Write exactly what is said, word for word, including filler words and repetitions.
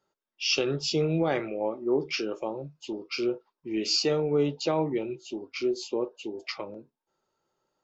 神经外膜由脂肪组织与纤维胶原组织所组成。